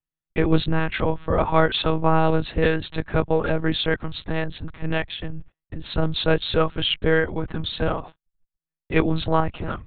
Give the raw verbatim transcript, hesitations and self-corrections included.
It was natural for a heart so vile as his to couple every circumstance and connection in some such selfish spirit with himself. It was like him.